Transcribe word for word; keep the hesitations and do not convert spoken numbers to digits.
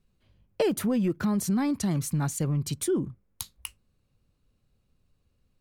eight wey you count nine times na seventy-two.